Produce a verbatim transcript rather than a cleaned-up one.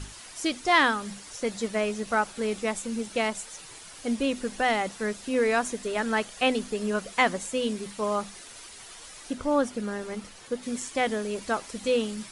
"Sit down," said Gervaise abruptly, addressing his guests, "and be prepared for a curiosity unlike anything you have ever seen before." He paused a moment, looking steadily at Doctor Dean.